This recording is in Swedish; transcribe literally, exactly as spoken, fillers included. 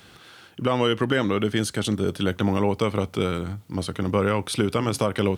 ibland var det problem då. Det finns kanske inte tillräckligt många låtar för att uh, man ska kunna börja och sluta med starka låtar.